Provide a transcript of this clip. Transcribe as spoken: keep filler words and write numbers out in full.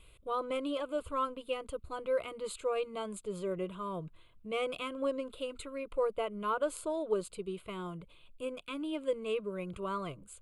While many of the throng began to plunder and destroy Nun's deserted home, men and women came to report that not a soul was to be found in any of the neighboring dwellings.